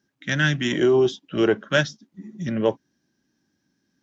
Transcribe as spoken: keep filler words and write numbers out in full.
Can I be used to request invocation?